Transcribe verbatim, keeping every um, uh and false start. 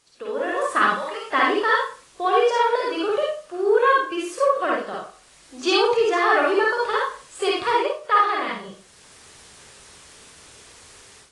ଷ୍ଟୋରର ସାମଗ୍ରୀ ତାଲିକା ପରିଚାଳନା ଦିଗଟି ପୁରା ବିଶୃଙ୍ଖଳିତ। ଯେଉଁଠି ଯାହା ରହିବା କଥା ସେଠାରେ ତାହା ନାହିଁ।